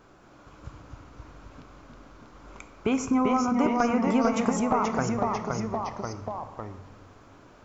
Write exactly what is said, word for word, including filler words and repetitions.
Песню Улан-Удэ поет девочка с папой.